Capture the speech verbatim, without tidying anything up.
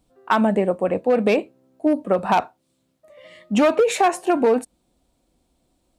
আমাদের ওপরে পড়বে কুপ্রভাব। জ্যোতিষশাস্ত্র বলছে